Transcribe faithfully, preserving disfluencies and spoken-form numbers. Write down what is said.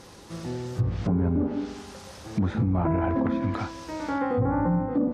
오면 무슨 말을 할 것인가?